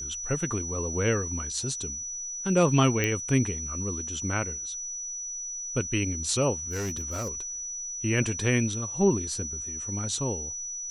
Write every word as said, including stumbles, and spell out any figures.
He was perfectly well aware of my system and of my way of thinking on religious matters. But being himself very devout, he entertains a holy sympathy for my soul.